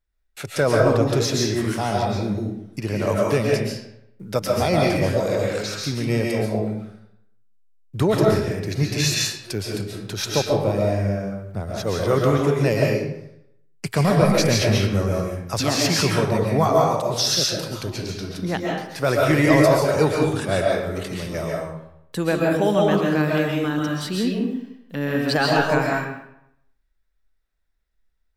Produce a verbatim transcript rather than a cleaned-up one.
vertellen hoe dat tussen jullie vergaan is en hoe iedereen erover denkt, dat het mij niet wel heel erg stimuleert om door te denken. Dus niet te, te, te stoppen bij, uh, nou sowieso doe ik het, nee. Ik kan ook bij Extension Rebellion. Als ik zie word, denk ik, wauw, wat ontzettend goed dat je dat doet. Ja. Terwijl ik jullie altijd ook heel goed begrijp, Michiel en jou. Toen we begonnen met elkaar regelmatig zien, uh, we zagen elkaar